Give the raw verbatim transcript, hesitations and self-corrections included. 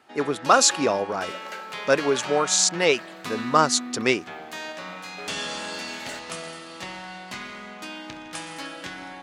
It was musky all right, but it was more snake than musk to me.